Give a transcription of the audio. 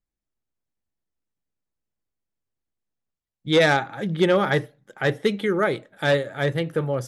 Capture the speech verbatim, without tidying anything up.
Yeah, you know, I I think you're right. I I think the most